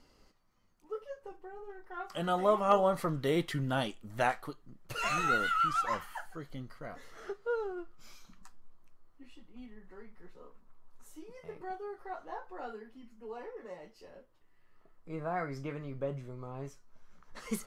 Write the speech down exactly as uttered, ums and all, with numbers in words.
Look at the brother across. And the I love how I went from day to night that quick. You're a piece of freaking crap. You should eat or drink or something. See the brother across. That brother keeps glaring at you. If I was giving you bedroom eyes.